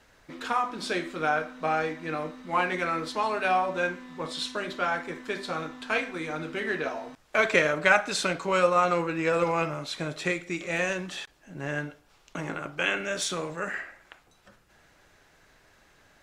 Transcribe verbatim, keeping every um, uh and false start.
compensate for that by, you know, winding it on a smaller dowel. Then once the spring's back, it fits on it tightly on the bigger dowel. Okay, I've got this uncoiled on over the other one. I'm just going to take the end and then I'm going to bend this over.